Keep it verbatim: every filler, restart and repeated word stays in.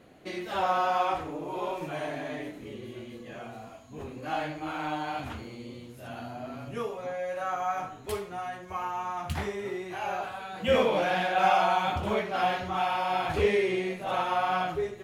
Nhô